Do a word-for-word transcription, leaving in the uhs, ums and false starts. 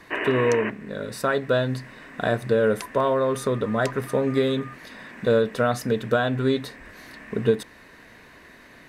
two uh, sidebands. I have the R F power also, the microphone gain, the transmit bandwidth with the